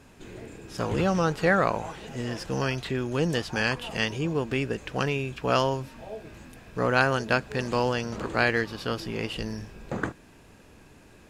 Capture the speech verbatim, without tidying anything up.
So Leo Montero is going to win this match, and he will be the twenty twelve Rhode Island Duck Pin Bowling Proprietors Association